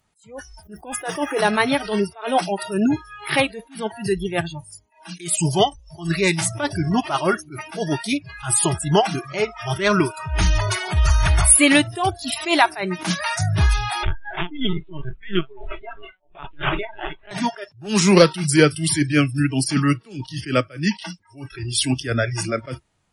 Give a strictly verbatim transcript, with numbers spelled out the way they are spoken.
nous constatons que la manière dont nous parlons entre nous crée de plus en plus de divergences. Et souvent, on ne réalise pas que nos paroles peuvent provoquer un sentiment de haine envers l'autre. C'est le temps qui fait la panique. Bonjour à toutes et à tous et bienvenue dans C'est le ton qui fait la panique, votre émission qui analyse l'impact